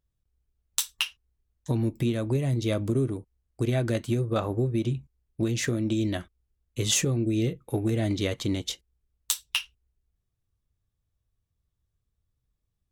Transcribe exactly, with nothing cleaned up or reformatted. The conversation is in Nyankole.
Omupiira gw'erangi ya bururu guri ahagati y'obubaho bubiri bw'enshondo ina ezishongwire obw'erangi ya kinekye.